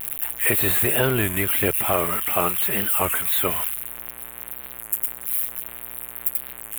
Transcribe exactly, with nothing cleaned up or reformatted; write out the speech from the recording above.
It is the only nuclear power plant in Arkansas.